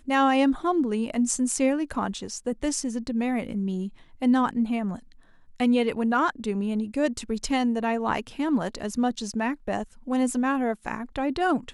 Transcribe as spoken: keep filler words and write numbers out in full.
Now I am humbly and sincerely conscious that this is a demerit in me and not in Hamlet, and yet it would not do me any good to pretend that I like Hamlet as much as Macbeth, when as a matter of fact I don't.